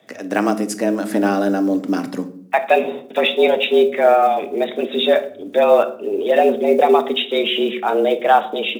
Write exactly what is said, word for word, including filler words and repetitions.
k dramatickém finále na Montmartru? Tak ten letošní ročník, myslím si, že byl jeden z nejdramatičtějších a nejkrásnějších